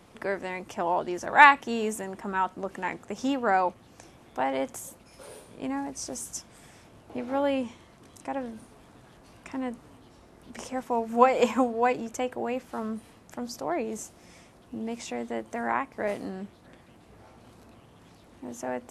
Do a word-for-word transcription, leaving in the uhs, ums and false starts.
go over there and kill all these Iraqis and come out looking like the hero. But it's, you know, it's just, you really got to kind of be careful of what, what you take away from, from stories. Make sure that they're accurate. And so it's